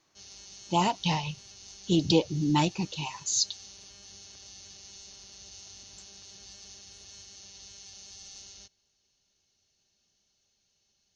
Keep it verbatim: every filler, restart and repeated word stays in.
That day, he didn't make a cast.